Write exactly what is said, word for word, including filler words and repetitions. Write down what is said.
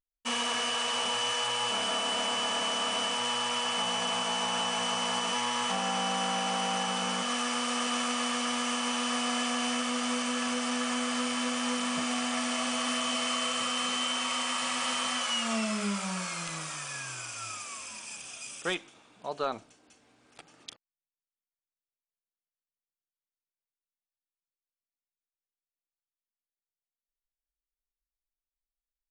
Great, all done.